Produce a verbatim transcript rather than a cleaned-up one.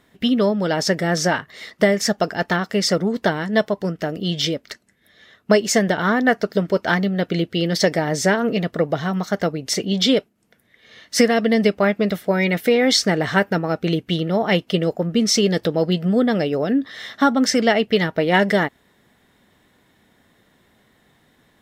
Pino mula sa Gaza dahil sa pag-atake sa ruta na papuntang Egypt. May isandaan at tatlumput anim na Pilipino sa Gaza ang inaprobahang makatawid sa Egypt. Sinabi ng Department of Foreign Affairs na lahat ng mga Pilipino ay kinukumbinsi na tumawid muna ngayon habang sila ay pinapayagan.